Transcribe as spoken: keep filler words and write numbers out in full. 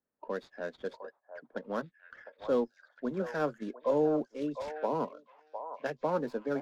course, has just a two point one. So when you have the O H bond, that bond is a very